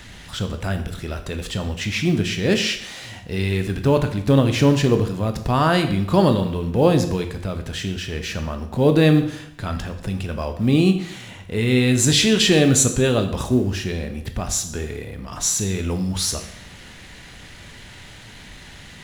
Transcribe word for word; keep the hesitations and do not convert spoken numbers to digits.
עכשיו עדיין בתחילת אלף תשע מאות שישים ושש, ובתור התקליטון הראשון שלו בחברת פאי, במקום הלונדון בויז, בוי כתב את השיר ששמענו קודם, Can't Help Thinking About Me. זה שיר שמספר על בחור שנתפס במעשה לא מוסר.